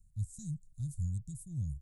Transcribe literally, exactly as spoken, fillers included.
I think I've heard it before.